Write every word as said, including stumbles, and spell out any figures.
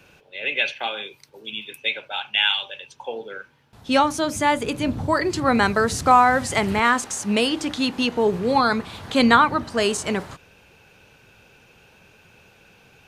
I think that's probably what we need to think about now that it's colder. He also says it's important to remember scarves and masks made to keep people warm cannot replace an appropriate